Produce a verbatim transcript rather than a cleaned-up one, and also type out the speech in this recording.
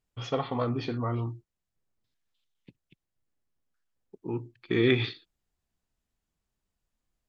بصراحة ما عنديش المعلومة. اوكي.